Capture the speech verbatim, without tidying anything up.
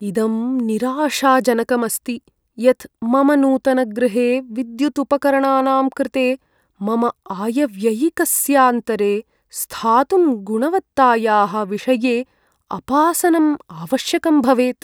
इदं निराशाजनकम् अस्ति यत् मम नूतनगृहे विद्युदुपकरणानां कृते मम आयव्ययिकस्यान्तरे स्थातुं गुणवत्तायाः विषये अपासनं आवश्यकं भवेत्।